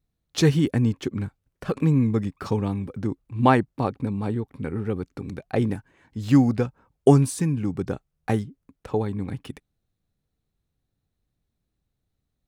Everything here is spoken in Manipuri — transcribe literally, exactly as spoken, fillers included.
ꯆꯍꯤ ꯑꯅꯤ ꯆꯨꯞꯅ ꯊꯛꯅꯤꯡꯕꯒꯤ ꯈꯧꯔꯥꯡꯕ ꯑꯗꯨ ꯃꯥꯏ ꯄꯥꯛꯅ ꯃꯥꯌꯣꯛꯅꯔꯨꯔꯕ ꯇꯨꯡꯗ ꯑꯩꯅ ꯌꯨꯗ ꯑꯣꯟꯁꯤꯟꯂꯨꯕꯗ ꯑꯩ ꯊꯋꯥꯏ ꯅꯨꯡꯉꯥꯏꯈꯤꯗꯦ ꯫